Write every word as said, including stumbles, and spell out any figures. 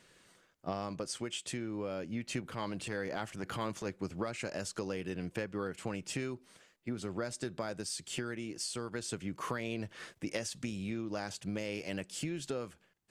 um, but switched to uh, YouTube commentary after the conflict with Russia escalated in February of twenty-two. He was arrested by the Security Service of Ukraine, the S B U, last May, and accused of